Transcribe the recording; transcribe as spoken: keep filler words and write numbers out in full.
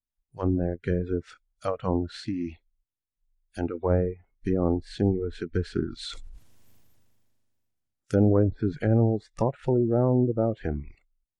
One there gazeth out on the sea, and away beyond sinuous abysses. Then went his animals thoughtfully round about him,